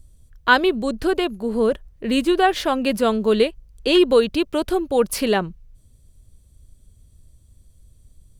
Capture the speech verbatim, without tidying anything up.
আমি বুদ্ধদেব গুহর ঋজুদার সঙ্গে জঙ্গলে এই বইটি প্রথম পড়ছিলাম।